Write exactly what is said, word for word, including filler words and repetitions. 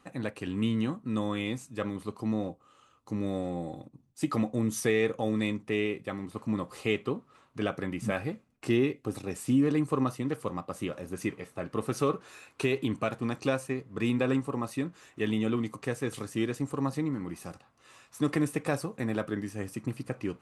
en la que el niño no es, llamémoslo como, como, sí, como un ser o un ente, llamémoslo como un objeto del aprendizaje que pues recibe la información de forma pasiva. Es decir, está el profesor que imparte una clase, brinda la información y el niño lo único que hace es recibir esa información y memorizarla. Sino que en este caso, en el aprendizaje significativo,